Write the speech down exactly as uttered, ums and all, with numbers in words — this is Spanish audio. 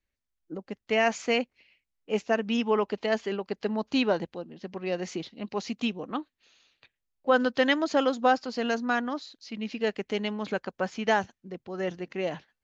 lo que te hace estar vivo, lo que te hace, lo que te motiva, de poder- se podría decir, en positivo, ¿no? Cuando tenemos a los bastos en las manos, significa que tenemos la capacidad de poder de crear.